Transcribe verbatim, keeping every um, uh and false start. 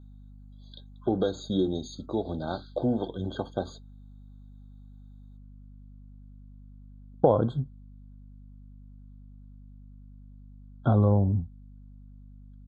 Fabaceae corona couvre une surface? Pode. Ela